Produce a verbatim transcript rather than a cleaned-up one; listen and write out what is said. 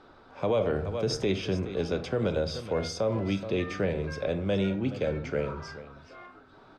However, this station is a terminus for some weekday trains and many weekend trains.